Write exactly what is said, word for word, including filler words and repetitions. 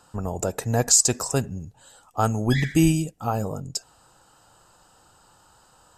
terminal that connects to Clinton on Whidbey Island.